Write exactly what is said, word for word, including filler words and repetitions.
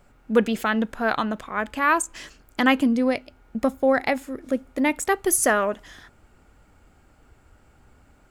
would be fun to put on the podcast, and I can do it before every, like, the next episode.